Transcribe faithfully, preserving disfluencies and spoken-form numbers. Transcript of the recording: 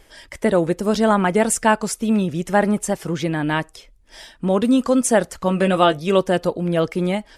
kterou vytvořila maďarská kostýmní výtvarnice Fružina Nať. Módní koncert kombinoval dílo této umělkyně